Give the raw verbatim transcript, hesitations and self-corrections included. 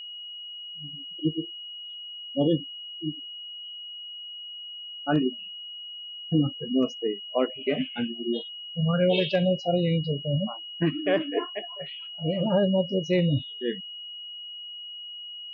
हाँ जी नमस्ते नमस्ते। और ठीक है? हाँ जी बढ़िया। हमारे वाले चैनल सारे यही चलते हैं। मतलब सेम है।